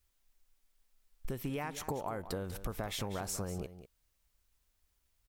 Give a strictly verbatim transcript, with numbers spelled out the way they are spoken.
The theatrical art of professional wrestling